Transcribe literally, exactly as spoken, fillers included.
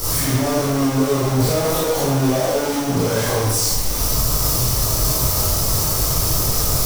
Firmato il numero contato con la O U Records.